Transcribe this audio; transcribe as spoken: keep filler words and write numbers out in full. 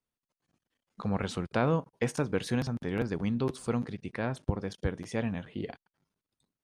Como resultado, estas versiones anteriores de Windows fueron criticadas por desperdiciar energía.